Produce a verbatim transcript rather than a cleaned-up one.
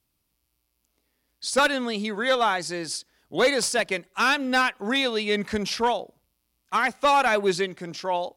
Suddenly he realizes, wait a second, I'm not really in control. I thought I was in control.